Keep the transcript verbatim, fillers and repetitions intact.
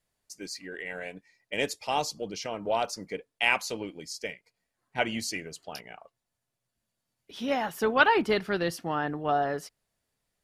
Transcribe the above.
this year, Aaron, and it's possible Deshaun Watson could absolutely stink. How do you see this playing out? Yeah, so what I did for this one was